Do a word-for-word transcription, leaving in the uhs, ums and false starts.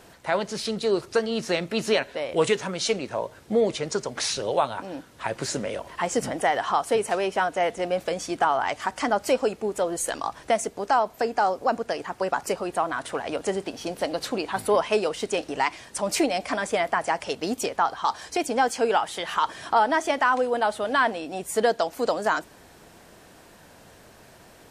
台湾之星就睁一只眼闭一只眼。对，我觉得他们心里头目前这种奢望啊，嗯，还不是没有，还是存在的哈，所以才会像在这边分析到来，他看到最后一步骤是什么，但是不到非到万不得已，他不会把最后一招拿出来用。这是鼎新整个处理他所有黑油事件以来，从去年看到现在，大家可以理解到的哈。所以请教邱毅老师，好，呃，那现在大家会问到说，那你你辞了董副董事长。